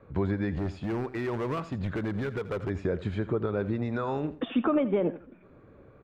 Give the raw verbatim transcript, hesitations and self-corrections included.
poser des questions et on va voir si tu connais bien ta Patricia. Tu fais quoi dans la vie, Ninon? Je suis comédienne.